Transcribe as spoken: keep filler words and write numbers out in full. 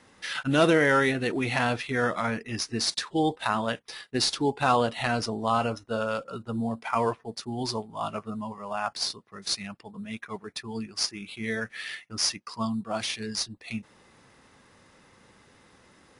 Another area that we have here are, is this tool palette. This tool palette has a lot of the, the more powerful tools. A lot of them overlap. So for example, the makeover tool you'll see here. You'll see clone brushes and paint